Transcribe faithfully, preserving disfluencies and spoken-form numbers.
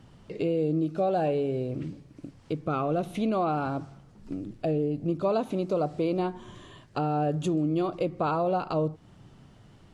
E Nicola e, e Paola fino a eh, Nicola ha finito la pena a giugno e Paola a ottobre.